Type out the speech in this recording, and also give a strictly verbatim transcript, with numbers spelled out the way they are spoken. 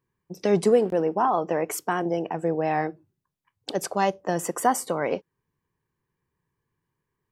they're doing really well. They're expanding everywhere. It's quite the success story.